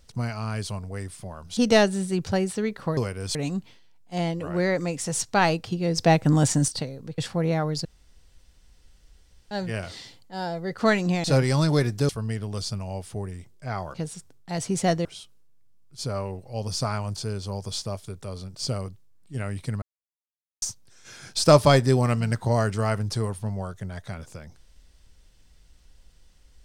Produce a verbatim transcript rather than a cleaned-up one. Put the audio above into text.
my eyes on waveforms. He does is he plays the recording, and right. where it makes a spike, he goes back and listens to, because forty hours of yeah. uh, recording here. So the only way to do it is for me to listen to all forty hours. Because, as he said, there's so all the silences, all the stuff that doesn't. So, you know, you can imagine stuff I do when I'm in the car driving to or from work and that kind of thing.